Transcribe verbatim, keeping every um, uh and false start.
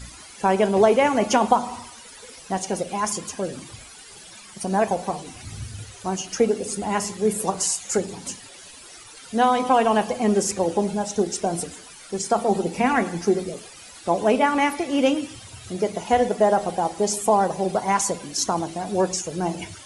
Try to get them to lay down, they jump up. That's because the acid's hurting them. It's a medical problem. Why don't you treat it with some acid reflux treatment? No, you probably don't have to endoscope them. That's too expensive. There's stuff over the counter you can treat it with. Don't lay down after eating, and get the head of the bed up about this far to hold the acid in the stomach. That works for me.